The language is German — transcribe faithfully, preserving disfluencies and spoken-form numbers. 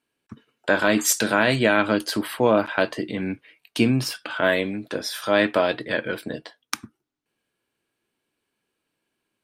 Bereits drei Jahre zuvor hatte im Gimsbheim das Freibad eröffnet.